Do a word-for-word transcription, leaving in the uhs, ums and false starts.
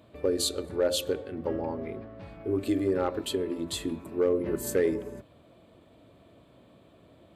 place of respite and belonging. It will give you an opportunity to grow your faith